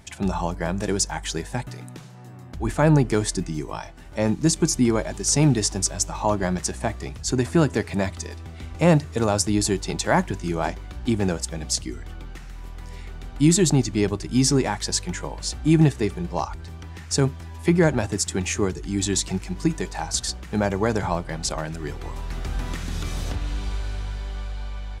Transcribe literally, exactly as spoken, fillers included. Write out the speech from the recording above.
from the hologram that it was actually affecting. We finally ghosted the U I, and this puts the U I at the same distance as the hologram it's affecting, so they feel like they're connected, and it allows the user to interact with the U I even though it's been obscured. Users need to be able to easily access controls, even if they've been blocked. So figure out methods to ensure that users can complete their tasks no matter where their holograms are in the real world.